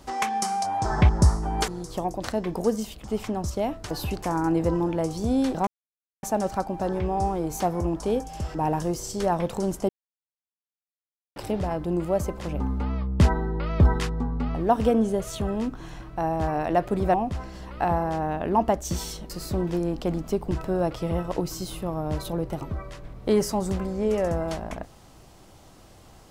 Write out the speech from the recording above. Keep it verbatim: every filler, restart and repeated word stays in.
qui rencontrait de grosses difficultés financières suite à un événement de la vie. Grâce à notre accompagnement et sa volonté, bah, elle a réussi à retrouver une stabilité et créer bah, de nouveau à ses projets. L'organisation, euh, la polyvalence, euh, l'empathie, ce sont des qualités qu'on peut acquérir aussi sur, euh, sur le terrain. Et sans oublier euh,